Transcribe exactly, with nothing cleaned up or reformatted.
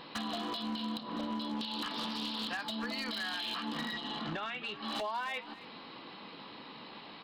That's for you, Matt. ninety-five.